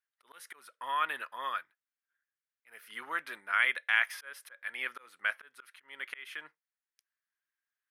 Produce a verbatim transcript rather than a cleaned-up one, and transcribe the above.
The list goes on and on. And if you were denied access to any of those methods of communication,